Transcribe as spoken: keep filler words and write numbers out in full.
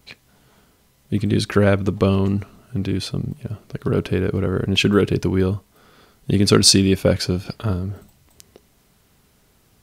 you can do is grab the bone and do some, you know, like rotate it, whatever, and it should rotate the wheel. You can sort of see the effects of um,